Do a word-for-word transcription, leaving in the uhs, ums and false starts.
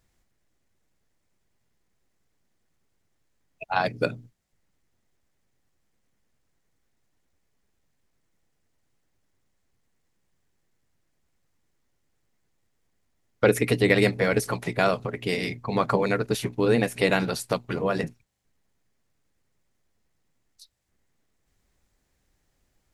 Exacto. Pero es que que llegue alguien peor es complicado porque como acabó Naruto Shippuden es que eran los top globales.